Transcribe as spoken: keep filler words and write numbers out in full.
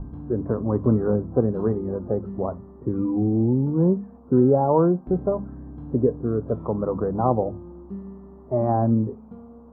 in term, like when you're sitting there reading it, it takes what two-ish, three hours or so to get through a typical middle grade novel, and